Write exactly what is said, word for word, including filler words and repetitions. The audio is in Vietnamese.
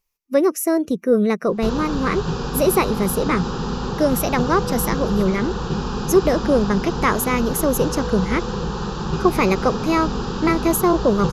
Với Ngọc Sơn thì Cường là cậu bé ngoan ngoãn, dễ dạy và dễ bảo. Cường sẽ đóng góp cho xã hội nhiều lắm, giúp đỡ Cường bằng cách tạo ra những show diễn cho Cường hát. Không phải là cộng theo, mang theo show của Ngọc